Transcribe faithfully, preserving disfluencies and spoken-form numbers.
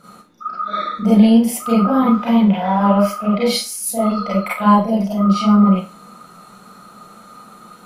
The names Peba and Penda are of British Celtic rather than Germanic.